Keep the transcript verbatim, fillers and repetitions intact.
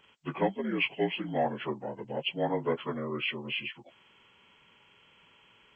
The company is closely monitored by the Botswana Veterinary Services Recruitment